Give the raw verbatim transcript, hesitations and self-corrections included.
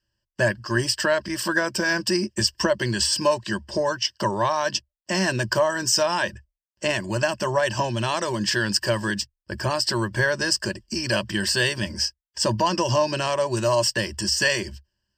That grease trap you forgot to empty is prepping to smoke your porch, garage, and the car inside. And without the right home and auto insurance coverage, the cost to repair this could eat up your savings. So bundle home and auto with Allstate to save.